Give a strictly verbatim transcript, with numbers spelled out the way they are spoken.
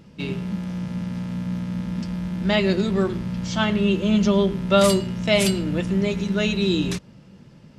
Mega Uber Shiny Angel Bow Thing with Naked Lady.